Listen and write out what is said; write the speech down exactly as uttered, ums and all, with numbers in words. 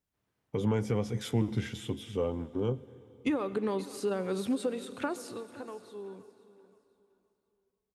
Also meinst du ja was Exotisches sozusagen, ne? Ja, genau, sozusagen. Also es muss doch nicht so krass, es kann auch so.